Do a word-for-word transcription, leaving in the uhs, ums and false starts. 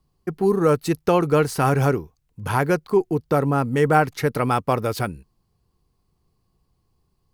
उदयपुर र चित्तौडगढ सहरहरू भागदको उत्तरमा मेवाड क्षेत्रमा पर्दछन्।